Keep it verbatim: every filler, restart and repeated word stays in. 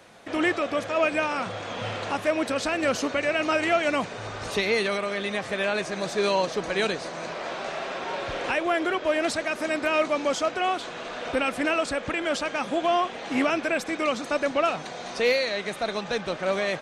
Tulito, tú estabas ya hace muchos años superior al Madrid hoy, ¿o no? Sí, yo creo que en líneas generales hemos sido superiores. Hay buen grupo, yo no sé qué hace el entrenador con vosotros, pero al final los exprime, os saca jugo y van tres títulos esta temporada. Sí, hay que estar contentos, creo que